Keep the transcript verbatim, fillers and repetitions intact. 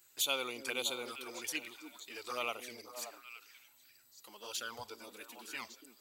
de los intereses de nuestro municipio y de toda la región de Murcia, como todos sabemos desde otra institución.